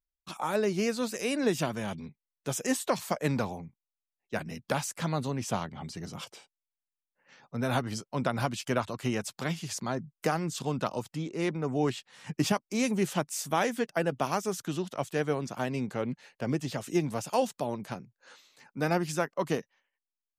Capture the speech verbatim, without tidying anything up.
alle Jesus ähnlicher werden. Das ist doch Veränderung. Ja, nee, das kann man so nicht sagen, haben sie gesagt. Und dann habe ich, und dann habe ich gedacht, okay, jetzt breche ich es mal ganz runter auf die Ebene, wo ich, ich habe irgendwie verzweifelt eine Basis gesucht, auf der wir uns einigen können, damit ich auf irgendwas aufbauen kann. Und dann habe ich gesagt, okay,